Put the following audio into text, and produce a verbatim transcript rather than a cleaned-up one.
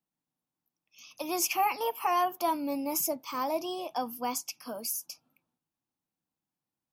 It is currently part of the municipality of West Coast.